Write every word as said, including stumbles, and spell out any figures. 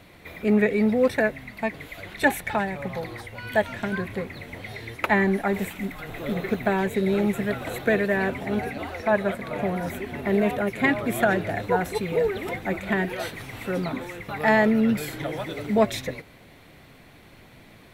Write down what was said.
in, in water, like just kayakable, that kind of thing. And I just you know, put bars in the ends of it, spread it out, and tied it off at the corners, and left. I camped beside that last year. I camped for a month and watched it.